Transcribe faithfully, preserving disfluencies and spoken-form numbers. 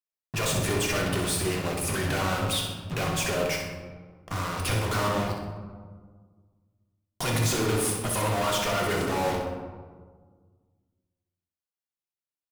Justin Fields tried to give us the game like three times down the stretch. Uh, Kevin O'Connell, playing conservative. I thought on the last drive we had the ball.